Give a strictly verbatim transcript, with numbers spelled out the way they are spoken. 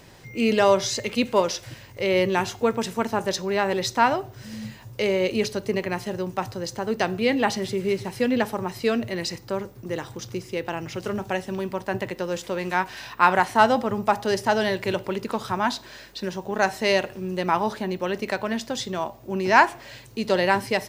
y los equipos en los cuerpos y fuerzas de seguridad del Estado, eh, y esto tiene que nacer de un pacto de Estado, y también la sensibilización y la formación en el sector de la justicia. Y para nosotros nos parece muy importante que todo esto venga abrazado por un pacto de Estado en el que los políticos jamás se nos ocurra hacer demagogia ni política con esto, sino unidad y tolerancia